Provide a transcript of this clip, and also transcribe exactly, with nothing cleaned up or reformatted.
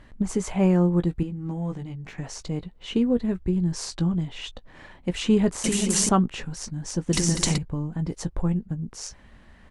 Missus Hale would have been more than interested. She would have been astonished if she had seen the sumptuousness of the dinner table and its appointments.